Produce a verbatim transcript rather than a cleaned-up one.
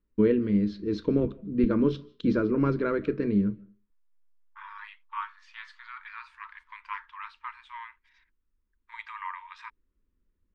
Fue el mes. Es como, digamos, quizás lo más grave que he tenido. Ay, parce, sí, es que eso- esas fra- contracturas, parce, son muy dolorosas.